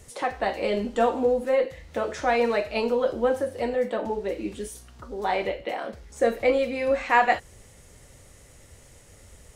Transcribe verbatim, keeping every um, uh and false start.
Tuck that in, don't move it, don't try and like angle it. Once it's in there, don't move it, you just glide it down. So if any of you have it